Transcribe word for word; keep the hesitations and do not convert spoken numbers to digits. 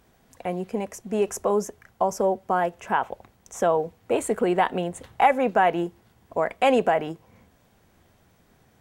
And you can ex be exposed also by travel. So basically that means everybody or anybody